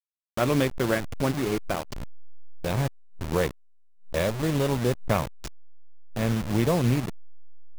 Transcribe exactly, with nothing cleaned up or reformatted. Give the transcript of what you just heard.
That'll make the rent twenty-eight thousand dollars. That's great. Every little bit counts. And we don't need